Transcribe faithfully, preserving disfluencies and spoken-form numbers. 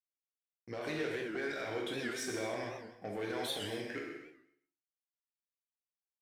Marie avait peine à retenir ses larmes en voyant son oncle